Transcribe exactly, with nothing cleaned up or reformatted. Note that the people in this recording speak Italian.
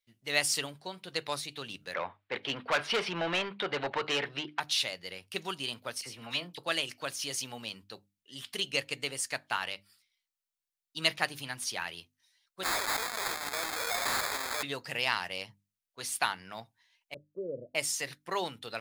Deve essere un conto deposito libero, perché in qualsiasi momento devo potervi accedere. Che vuol dire in qualsiasi momento? Qual è il qualsiasi momento? Il trigger che deve scattare? I mercati finanziari. Quello che voglio creare quest'anno è per essere pronto dal